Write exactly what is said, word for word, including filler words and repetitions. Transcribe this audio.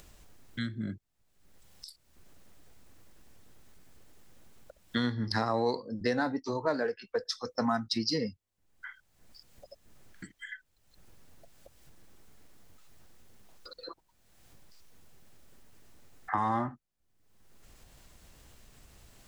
हम्म हम्म हम्म, हाँ वो देना भी तो होगा लड़की पक्ष को तमाम चीजें। हाँ